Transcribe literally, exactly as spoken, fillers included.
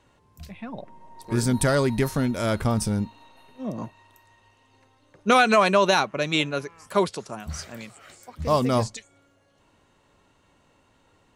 What the hell? It's an entirely different uh, continent. Oh. No, no, I know that, but I mean uh, coastal tiles. I mean. Oh no.